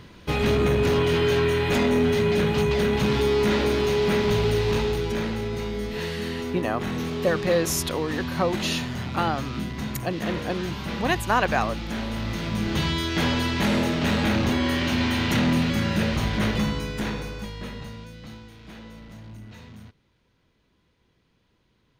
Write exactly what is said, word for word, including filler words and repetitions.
you know, therapist or your coach, um, and, and, and when it's not a valid.